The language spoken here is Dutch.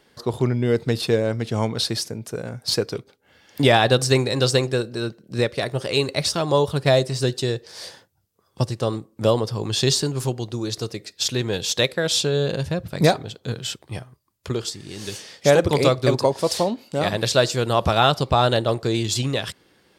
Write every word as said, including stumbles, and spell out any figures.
Groene nerd met je, met je Home Assistant uh, setup. Ja, dat is denk, en dat is denk dat, dat, dat heb je eigenlijk nog één extra mogelijkheid, is dat je, wat ik dan wel met Home Assistant bijvoorbeeld doe, is dat ik slimme stekkers uh, heb. Ja. Slimme, uh, ja, plugs die in de ja, stopcontact doet. Daar heb ik ook wat van. Ja. Ja, en daar sluit je een apparaat op aan en dan kun je zien eigenlijk